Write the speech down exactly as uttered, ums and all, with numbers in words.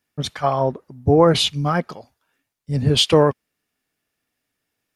was called Boris Michael in historical.